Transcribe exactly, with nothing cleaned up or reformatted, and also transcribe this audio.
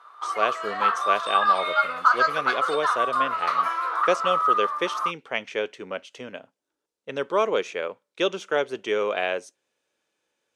slash roommate slash Alan Alda fans living on the Upper West Side of Manhattan, best known for their fish-themed prank show Too Much Tuna. In their Broadway show, Gil describes the duo as